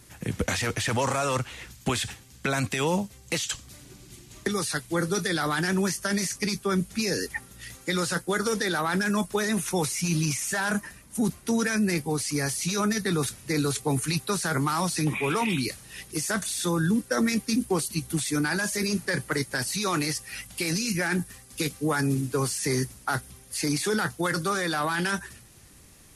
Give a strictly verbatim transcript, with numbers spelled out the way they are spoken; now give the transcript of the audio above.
ese, ese borrador, pues planteó esto. Los acuerdos de La Habana no están escritos en piedra, que los acuerdos de La Habana no pueden fosilizar futuras negociaciones de los, de los conflictos armados en Colombia. Es absolutamente inconstitucional hacer interpretaciones que digan que cuando se, se hizo el acuerdo de La Habana